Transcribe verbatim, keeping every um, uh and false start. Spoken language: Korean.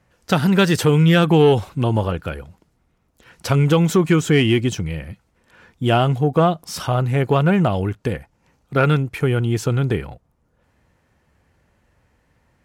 자, 한 가지 정리하고 넘어갈까요? 장정수 교수의 얘기 중에 양호가 산해관을 나올 때라는 표현이 있었는데요.